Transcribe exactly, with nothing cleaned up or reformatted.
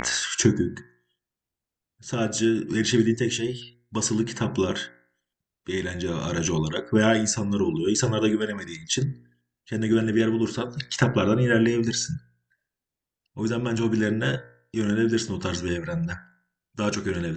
çökük. Sadece erişebildiği tek şey basılı kitaplar, bir eğlence aracı olarak veya insanlar oluyor. İnsanlara da güvenemediğin için kendine güvenli bir yer bulursan kitaplardan ilerleyebilirsin. O yüzden bence hobilerine yönelebilirsin o tarz bir evrende. Daha çok yönelebilirsin.